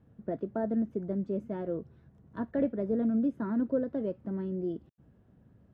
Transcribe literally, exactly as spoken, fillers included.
ప్రతిపాదనను సిద్ధం చేశారు. అక్కడి ప్రజల నుండి సానుకూలత వ్యక్తమైంది.